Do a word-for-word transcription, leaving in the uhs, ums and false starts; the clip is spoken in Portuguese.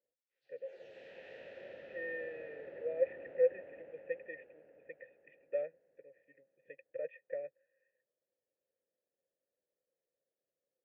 É, eu acho que para ter filho você tem que ter estudo, você tem que estudar, ter um filho, você tem que praticar.